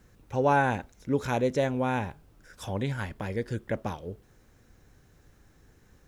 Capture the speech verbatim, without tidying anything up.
เพราะว่าลูกค้าได้แจ้งว่าของที่หายไปก็คือกระเป๋า